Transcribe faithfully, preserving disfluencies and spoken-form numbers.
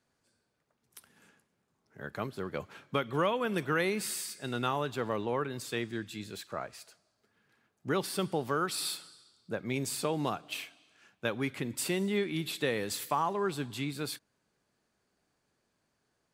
There it comes. There we go. But grow in the grace and the knowledge of our Lord and Savior, Jesus Christ. Real simple verse that means so much, that we continue each day as followers of Jesus